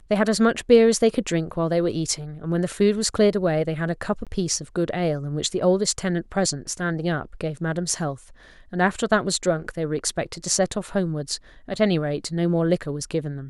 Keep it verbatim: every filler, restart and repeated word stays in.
They had as much beer as they could drink while they were eating, and when the food was cleared away they had a cup apiece of good ale, in which the oldest tenant present, standing up, gave Madam's health, and after that was drunk they were expected to set off homewards. At any rate, no more liquor was given them.